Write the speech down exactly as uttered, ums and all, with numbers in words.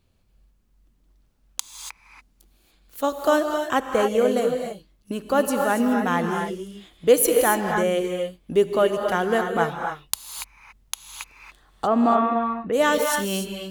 Fɔkɔ atɛyɔlɛ ni Côte d'Ivoire ni Mali besika ndɛ bekɔli kalʋɛkpa. Ɔmɔ beyafie